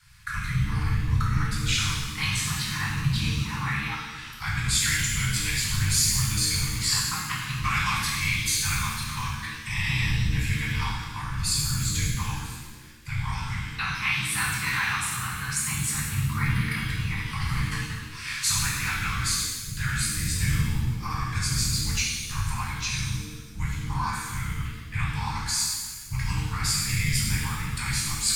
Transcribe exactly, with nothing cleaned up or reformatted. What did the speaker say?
Cody, Ron, welcome back to the show. Thanks so much for having me, Jake. How are you? I'm in a strange mood today, so we're going to see where this goes. But I love to eat, and I love to cook, and if you can help our listeners do both, then we're all good. Okay, sounds good. I also love those things, so I think we're in good company here. So lately I've noticed there's these new uh, businesses which provide you with raw food in a box with little recipes, and they've already diced up